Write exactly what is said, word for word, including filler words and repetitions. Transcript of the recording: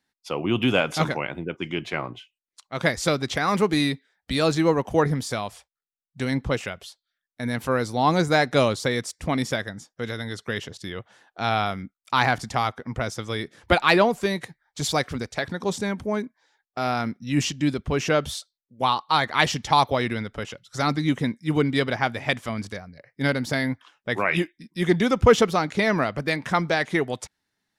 So we'll do that at some okay. point. I think that's a good challenge. Okay, so the challenge will be B L G will record himself doing push-ups. And then for as long as that goes, say it's twenty seconds, which I think is gracious to you, um, I have to talk impressively. But I don't think, just like from the technical standpoint, um, you should do the push-ups while I, I should talk while you're doing the push-ups. Because I don't think you can, you wouldn't be able to have the headphones down there. You know what I'm saying? Like right. you, you can do the push-ups on camera, but then come back here. We'll t-